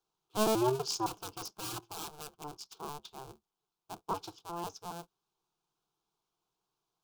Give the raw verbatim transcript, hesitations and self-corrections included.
He remembered something his grandfather had once told him, that butterflies were